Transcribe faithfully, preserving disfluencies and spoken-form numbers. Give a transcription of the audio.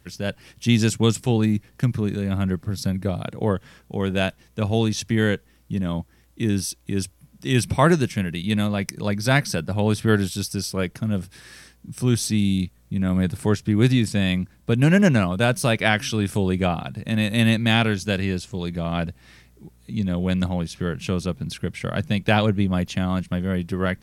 that Jesus was fully, completely, one hundred percent God, or or that the Holy Spirit, you know, is is is part of the Trinity. You know, like like Zach said, the Holy Spirit is just this like kind of floosy, you know, may the force be with you thing. But no, no, no, no. That's like actually fully God, and it and it matters that He is fully God. You know, when the Holy Spirit shows up in Scripture, I think that would be my challenge, my very direct